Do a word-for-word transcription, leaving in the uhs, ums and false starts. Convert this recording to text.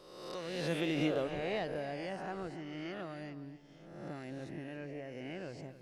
Se felicita, ¿no? Sí, todavía estamos en enero, en, en los primeros días de enero, o sea.